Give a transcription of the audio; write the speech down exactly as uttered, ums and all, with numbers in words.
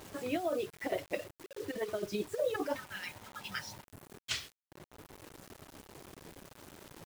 しように軽くすると実によく働きました。